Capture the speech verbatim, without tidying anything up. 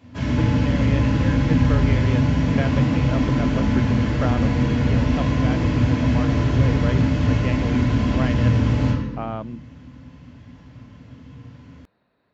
Pittsburgh area, traffic being up in that West Virginia crowd of, you know, a couple guys in the market way, right? Like Daniel Lee, Ryan Evans. Um,